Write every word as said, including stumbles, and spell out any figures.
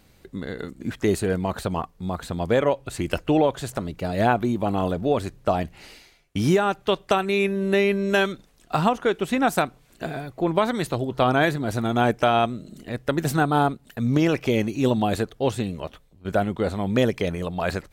yhteisöjen maksama, maksama vero siitä tuloksesta, mikä jää viivan alle vuosittain. Ja tota niin, niin hauska juttu sinänsä, kun vasemmisto huutaa aina ensimmäisenä näitä, että mitäs nämä melkein ilmaiset osingot, mitä nykyään sanoo melkein ilmaiset,